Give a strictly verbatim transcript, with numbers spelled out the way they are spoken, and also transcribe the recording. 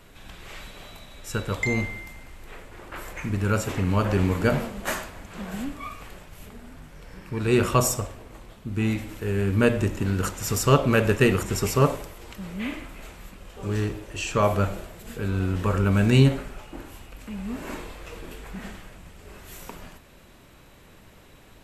ستقوم بدراسة المواد المرجعة واللي هي خاصة بمادة الاختصاصات، مادتي الاختصاصات والشعبة البرلمانية